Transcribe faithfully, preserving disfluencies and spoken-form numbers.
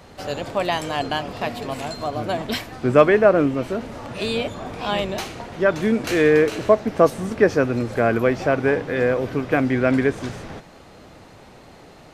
Polenlerden kaçmalar falan öyle. Rıza Bey'le aranız nasıl? İyi, aynı. Ya dün e, ufak bir tatsızlık yaşadınız galiba içeride e, otururken birdenbire siz